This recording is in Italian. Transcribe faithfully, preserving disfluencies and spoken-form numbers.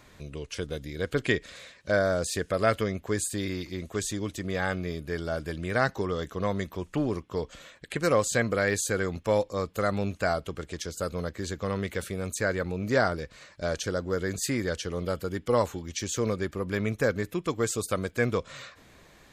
C'è da dire, perché eh, si è parlato in questi, in questi ultimi anni della, del miracolo economico turco, che però sembra essere un po' eh, tramontato, perché c'è stata una crisi economica finanziaria mondiale, eh, c'è la guerra in Siria, c'è l'ondata dei profughi, ci sono dei problemi interni e tutto questo sta mettendo